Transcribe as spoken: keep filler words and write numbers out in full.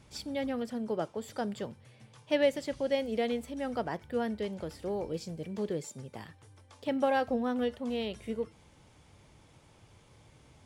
십 년형을 선고받고 수감 중 해외에서 체포된 이란인 세 명과 맞교환된 것으로 외신들은 보도했습니다. 캔버라 공항을 통해 귀국